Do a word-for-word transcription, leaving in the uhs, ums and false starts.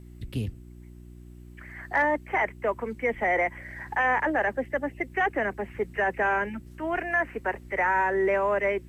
Perché? Uh, certo, con piacere. Uh, allora, questa passeggiata è una passeggiata notturna, si partirà alle ore